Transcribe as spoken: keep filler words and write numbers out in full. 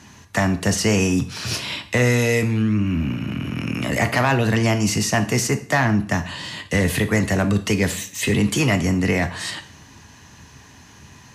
ottantasei, ehm, a cavallo tra gli anni sessanta e settanta eh, frequenta la bottega fiorentina di Andrea